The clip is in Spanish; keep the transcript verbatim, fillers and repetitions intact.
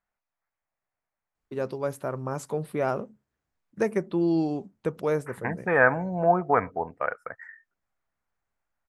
Y ya tú vas a estar más confiado de que tú te puedes Sí, sí, defender. es un muy buen punto ese.